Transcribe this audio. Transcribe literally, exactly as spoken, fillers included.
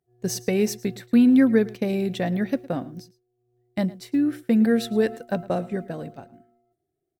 the space between your rib cage and your hip bones, and two fingers width above your belly button.